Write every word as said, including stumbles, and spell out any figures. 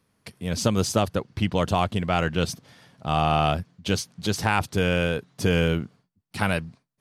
you know, some of the stuff that people are talking about are just uh, just just have to to kind of